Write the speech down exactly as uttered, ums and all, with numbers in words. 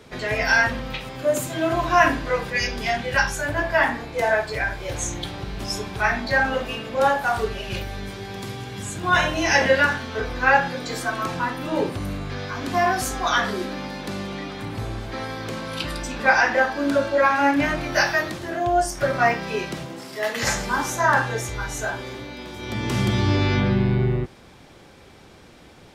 Kejayaan keseluruhan program yang dilaksanakan Mutiara J R S sepanjang lebih dua tahun ini. Semua ini adalah berkat kerjasama padu antara semua ahli. Jika ada pun kekurangannya, kita akan terus perbaiki dari semasa ke semasa.